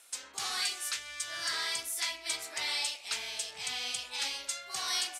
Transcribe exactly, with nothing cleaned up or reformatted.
Point, line segment, ray, A, A, A. Point,